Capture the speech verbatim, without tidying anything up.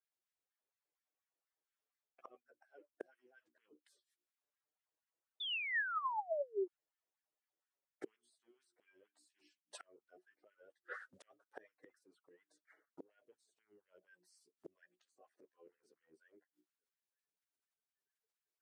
Um, have, have you had goats? Goat stew is good. You should definitely try that. Duck pancakes is great. Rabbit stew, rabbits, like just off the bone, is amazing.